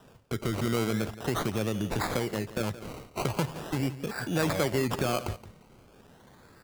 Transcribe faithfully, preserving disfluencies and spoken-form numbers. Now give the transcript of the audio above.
because you're not even close together, they just fight like that. Nice big heads up.